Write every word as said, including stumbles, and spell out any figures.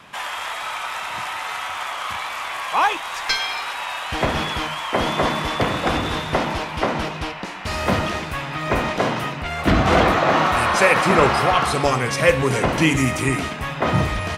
Fight! Santino drops him on his head with a D D T.